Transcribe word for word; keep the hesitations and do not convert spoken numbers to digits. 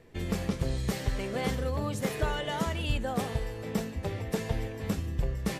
Tengo el rouge descolorido.